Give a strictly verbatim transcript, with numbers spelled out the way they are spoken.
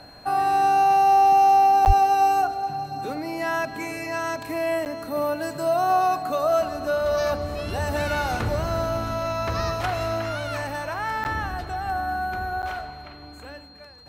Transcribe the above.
दुनिया की आंखें खोल दो खोल दो लहरा दो लहरा दो।